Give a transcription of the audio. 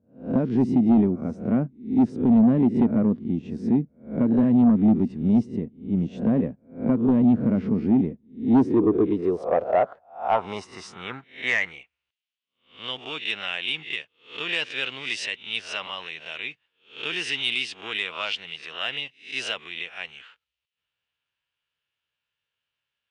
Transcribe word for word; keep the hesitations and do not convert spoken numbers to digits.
Также сидели у костра и вспоминали те короткие часы, когда они могли быть вместе, и мечтали, как бы они хорошо жили, если бы победил Спартак, а вместе с ним и они. Но боги на Олимпе то ли отвернулись от них за малые дары, то ли занялись более важными делами и забыли о них.